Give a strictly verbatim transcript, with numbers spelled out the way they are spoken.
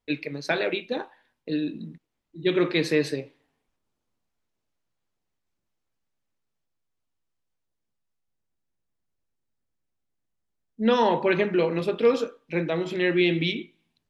el que me sale ahorita, el, yo creo que es ese. No, por ejemplo, nosotros rentamos un Airbnb